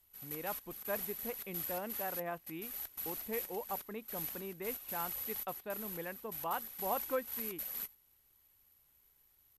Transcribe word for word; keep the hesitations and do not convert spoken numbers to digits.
ਮੇਰਾ ਪੁੱਤਰ ਜਿੱਥੇ ਇੰਟਰਨ ਕਰ ਰਿਹਾ ਸੀ, ਉੱਥੇ ਉਹ ਆਪਣੀ ਕੰਪਨੀ ਦੇ ਸ਼ਾਂਤਚਿੱਤ ਅਫ਼ਸਰ ਨੂੰ ਮਿਲਣ ਤੋਂ ਬਾਅਦ ਬਹੁਤ ਖੁਸ਼ ਸੀ।